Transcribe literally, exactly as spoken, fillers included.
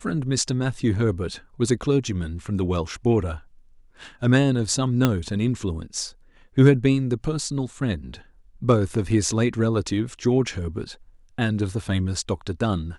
Friend Mister Matthew Herbert was a clergyman from the Welsh border, a man of some note and influence, who had been the personal friend both of his late relative George Herbert and of the famous Doctor Donne.